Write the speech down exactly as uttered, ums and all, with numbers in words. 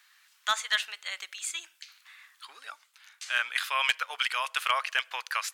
dass ich mit äh, dabei sein darf. Cool, ja. Ähm, ich fange mit der obligaten Frage in diesem Podcast.